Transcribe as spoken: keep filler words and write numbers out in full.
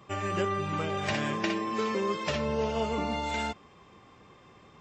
đất mẹ